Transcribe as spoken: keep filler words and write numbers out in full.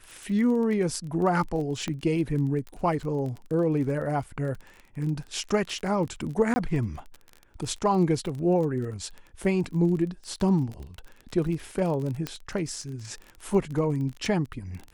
furious grapple she gave him requital early thereafter, and stretched out to grab him. The strongest of warriors, faint-mooded, stumbled, till he fell in his traces, foot-going champion,